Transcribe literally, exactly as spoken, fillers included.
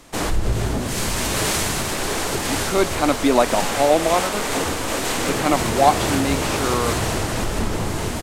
You could kind of be like a hall monitor to kind of watch and make sure